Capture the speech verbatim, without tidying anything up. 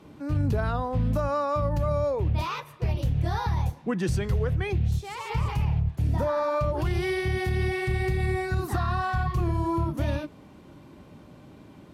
Down the road. That's pretty good. Would you sing it with me? Sure. The, the wheels are moving.